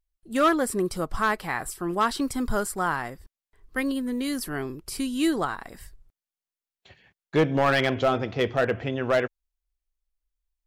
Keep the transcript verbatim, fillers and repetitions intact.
You're listening to a podcast from Washington Post Live, bringing the newsroom to you live. Good morning. I'm Jonathan Capehart, opinion writer